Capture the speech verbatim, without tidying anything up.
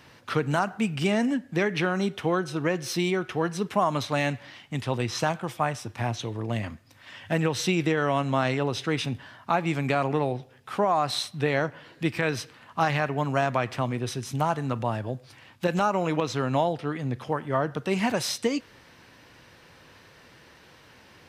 could not begin their journey towards the Red Sea or towards the Promised Land until they sacrificed the Passover lamb. And you'll see there on my illustration, I've even got a little cross there because I had one rabbi tell me this, it's not in the Bible, that not only was there an altar in the courtyard, but they had a stake